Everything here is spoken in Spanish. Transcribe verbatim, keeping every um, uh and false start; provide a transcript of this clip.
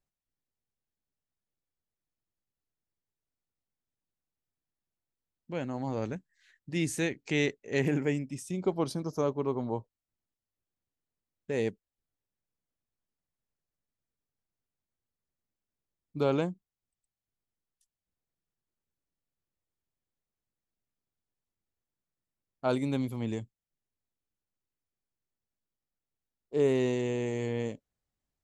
Bueno, vamos a darle. Dice que el veinticinco por ciento está de acuerdo con vos. Eh, dale. Alguien de mi familia. Eh,